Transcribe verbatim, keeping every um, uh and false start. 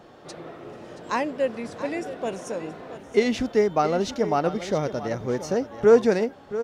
and the displaced person. এই ইস্যুতে বাংলাদেশকে মানবিক সহায়তা দেওয়া হয়েছে, প্রয়োজনে